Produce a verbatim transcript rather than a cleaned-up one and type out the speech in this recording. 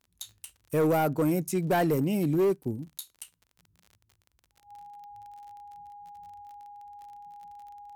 Ẹ̀wà àgọ̀yìn ti gbalẹ̀ ní ìlú Èkó.